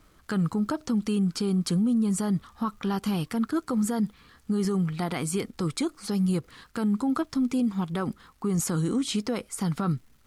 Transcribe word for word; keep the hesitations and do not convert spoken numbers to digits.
cần cung cấp thông tin trên chứng minh nhân dân hoặc là thẻ căn cước công dân. Người dùng là đại diện tổ chức doanh nghiệp cần cung cấp thông tin hoạt động, quyền sở hữu trí tuệ sản phẩm.